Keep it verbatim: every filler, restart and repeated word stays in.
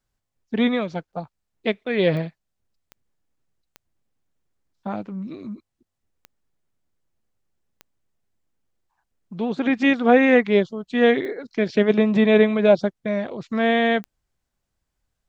Free नहीं हो सकता। एक तो ये है। हाँ तो दूसरी चीज भाई एक ये सोचिए कि सिविल इंजीनियरिंग में जा सकते हैं, उसमें